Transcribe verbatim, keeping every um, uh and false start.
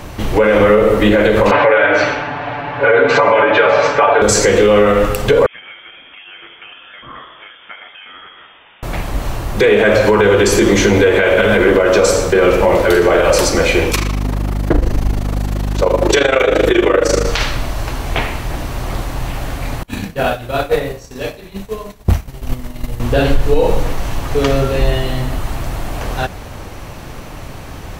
Whenever we had a conference, uh, somebody just started a scheduler. They had whatever distribution they had, and everybody just built on everybody else's machine. So generally it works. Ja, die Waage Selective Info, dal tuo per